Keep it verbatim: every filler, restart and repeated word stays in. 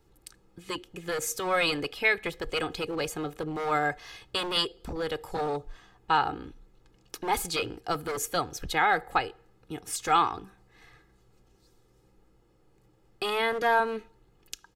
the the story and the characters, but they don't take away some of the more innate political um, messaging of those films, which are quite, you know, strong. And um,